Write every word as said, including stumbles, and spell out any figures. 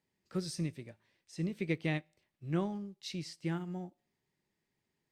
Cosa significa? Significa che non ci stiamo